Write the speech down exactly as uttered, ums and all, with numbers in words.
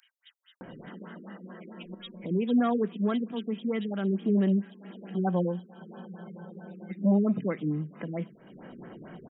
And even though it's wonderful to hear that on the human level, it's more important that I